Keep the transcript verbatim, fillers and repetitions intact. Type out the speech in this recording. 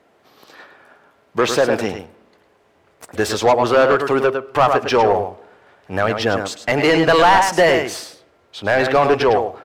Verse seventeen. This is what was uttered through the prophet Joel. And now he jumps. And in the last days. So now he's gone to Joel.